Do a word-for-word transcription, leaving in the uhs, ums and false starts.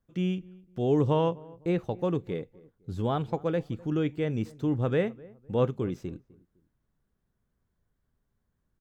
পৌঢ় এই সকলোকে জোৱানসকলে শিশুলৈকে নিষ্ঠুৰভাৱে বধ কৰিছিল।